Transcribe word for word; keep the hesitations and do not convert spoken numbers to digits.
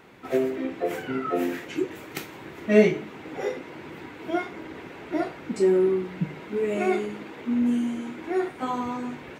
Hey. Do, re, mi, fa.